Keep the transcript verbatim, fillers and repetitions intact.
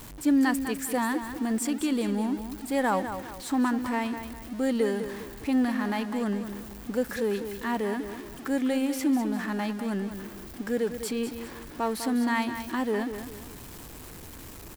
जिम्नास्टिक्सआ मोनसे गेलेमु जेराव समानथाय, बोलो, फेंनो हानाय गुन, गोख्रै आरो गोरलैयै सोमावनो हानाय गुन, गोरोबथि, बावसोमनाय आरो